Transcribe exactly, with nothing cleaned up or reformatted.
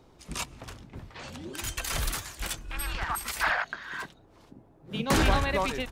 तीनों तीनों मेरे पीछे